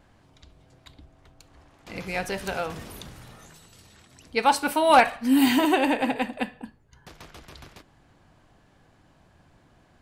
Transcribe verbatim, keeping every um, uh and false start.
Even jou tegen de O. Je was me voor!